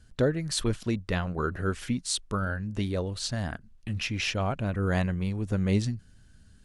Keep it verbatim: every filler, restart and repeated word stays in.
Darting swiftly downward, her feet spurned the yellow sand, and she shot at her enemy with amazing